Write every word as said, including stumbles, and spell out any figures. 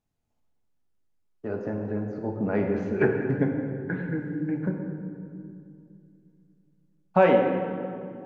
いや、全然すごくないです。はい。